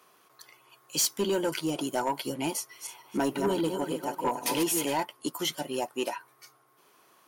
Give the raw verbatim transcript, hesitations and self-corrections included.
Espeleologiari dagokionez, mairuele gorrietako leizeak ikusgarriak dira.